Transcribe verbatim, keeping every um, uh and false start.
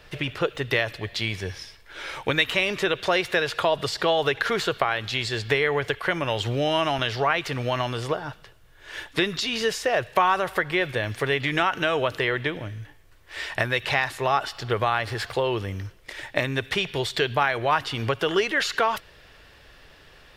to be put to death with Jesus. When they came to the place that is called the Skull, they crucified Jesus there with the criminals, one on his right and one on his left. Then Jesus said, "Father, forgive them, for they do not know what they are doing." And they cast lots to divide his clothing. And the people stood by watching, but the leader scoffed.